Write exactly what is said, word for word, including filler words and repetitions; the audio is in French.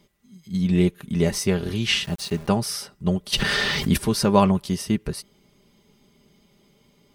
il est, il est assez riche, assez dense, donc il faut savoir l'encaisser parce